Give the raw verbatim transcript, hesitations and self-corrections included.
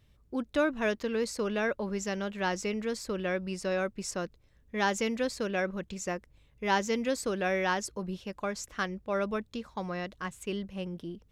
উত্তৰ ভাৰতলৈ চোলাৰ অভিযানত ৰাজেন্দ্ৰ চোলাৰ বিজয়ৰ পিছত ৰাজেন্দ্ৰ চোলাৰ ভতিজাক ৰাজেন্দ্ৰ চোলাৰ ৰাজ অভিষেকৰ স্থান পৰৱৰ্তী সময়ত আছিল ভেংগী।